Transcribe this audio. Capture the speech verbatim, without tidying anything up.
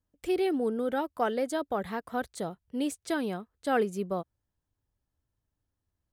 ଥିରେ ମୁନୁର କଲେଜ ପଢ଼ା ଖର୍ଚ୍ଚ ନିଶ୍ଚୟଁ ଚଳିଯିବ ।